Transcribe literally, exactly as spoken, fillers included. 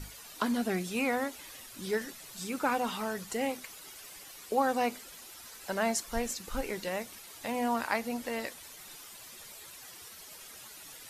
another year, you're, you got a hard dick, or like a nice place to put your dick. And you know what, I think that